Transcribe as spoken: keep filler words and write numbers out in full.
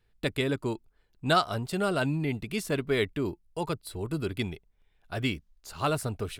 ఎట్టకేలకు నా అంచనాలన్నింటికీ సరిపోయేట్టు ఒక చోటు దొరికింది, అది చాలా సంతోషం.